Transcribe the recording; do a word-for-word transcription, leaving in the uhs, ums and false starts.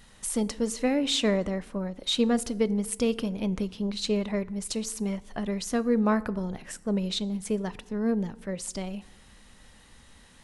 Cinta was very sure, therefore, that she must have been mistaken in thinking she had heard Mister Smith utter so remarkable an exclamation as he left the room that first day.